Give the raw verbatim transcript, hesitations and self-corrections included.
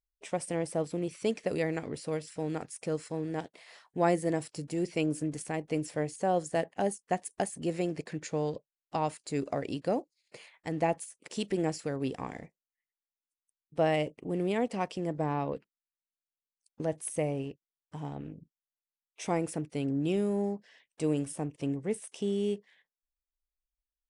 trust in ourselves, when we think that we are not resourceful, not skillful, not wise enough to do things and decide things for ourselves, that us that's us giving the control off to our ego, and that's keeping us where we are. But when we are talking about, let's say, um, trying something new, doing something risky,